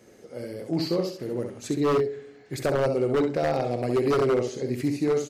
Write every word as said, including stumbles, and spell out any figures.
eh, usos, pero bueno, sigue estamos dándole vuelta a la mayoría de los edificios